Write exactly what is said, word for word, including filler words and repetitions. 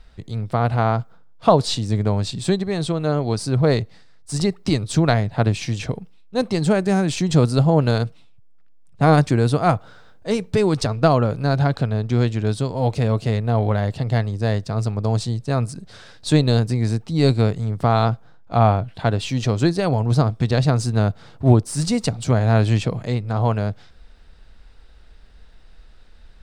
引发他好奇这个东西，所以就变成说呢，我是会直接点出来他的需求。那点出来对他的需求之后呢，他觉得说啊，哎，被我讲到了，那他可能就会觉得说 OK OK， 那我来看看你在讲什么东西这样子。所以呢，这个是第二个引发啊、呃、他的需求。所以在网络上比较像是呢，我直接讲出来他的需求，哎，然后呢，